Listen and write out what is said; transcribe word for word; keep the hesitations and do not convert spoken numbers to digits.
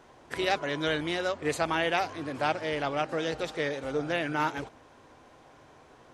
Perdiéndole el miedo y de esa manera intentar elaborar proyectos que redunden en una